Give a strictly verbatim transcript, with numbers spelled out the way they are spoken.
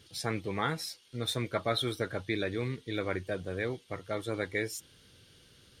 Sant Tomàs, no som capaços de capir la llum i la veritat de Déu per causa d'aquest